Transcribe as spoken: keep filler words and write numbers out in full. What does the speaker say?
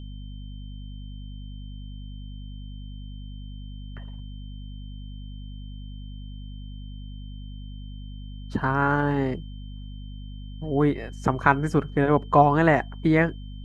ใช่อุ้ยสำคัญที่สุดคือระบบกรองนี่แหละพี่เอ็ก